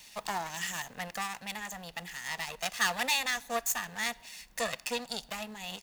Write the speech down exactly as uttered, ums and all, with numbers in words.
ออกอะค่ะมันก็ไม่น่าจะมีปัญหาอะไรแต่ถามว่าในอนาคตสามารถเกิดขึ้นอีกได้ไหม